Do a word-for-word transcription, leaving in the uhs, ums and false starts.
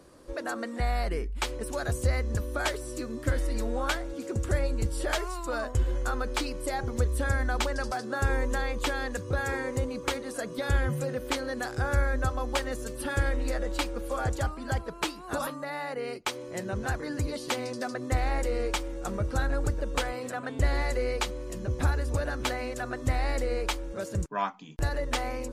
but I'm an addict. It's what I said in the first. You can curse if you want, you can pray in your church, but I'ma keep tapping return. I win up, I learn. I ain't trying to burn any bridges. I yearn for the feeling I earn. I'ma win, it's a turn. You gotta cheat before I drop you like the beat. I'm an addict, and I'm not really ashamed. I'm an addict, I'm reclining with the brain. I'm an addict, and the pot is what I'm laying. I'm an addict, Rocky. Not a name.